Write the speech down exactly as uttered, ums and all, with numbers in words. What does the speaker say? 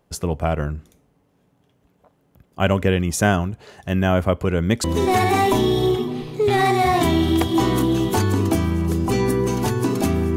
this little pattern. I don't get any sound, and now if I put a mix...